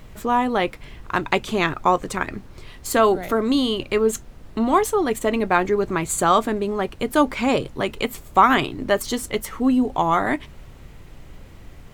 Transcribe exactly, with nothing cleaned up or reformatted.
fly, like um, I can't all the time. So right. for me, it was more so like setting a boundary with myself and being like, it's okay, like it's fine, that's just, it's who you are.